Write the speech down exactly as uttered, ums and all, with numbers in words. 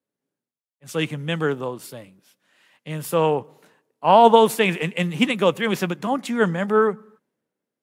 And so you can remember those things. And so all those things, and, and he didn't go through them. He said, but don't you remember